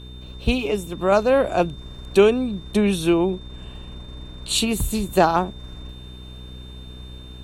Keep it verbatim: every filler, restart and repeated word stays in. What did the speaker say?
He is the brother of Dunduzu Chisiza.